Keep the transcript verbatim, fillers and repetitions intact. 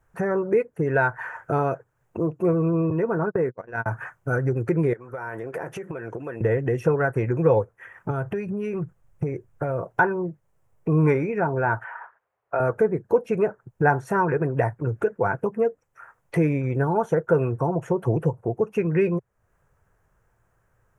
Theo anh biết thì là ờ, ừ, ừ, nếu mà nói về gọi là ờ, dùng kinh nghiệm và những cái achievement của mình để để show ra thì đúng rồi. Ờ, tuy nhiên thì ờ, anh nghĩ rằng là ờ, cái việc coaching á, làm sao để mình đạt được kết quả tốt nhất thì nó sẽ cần có một số thủ thuật của coaching riêng.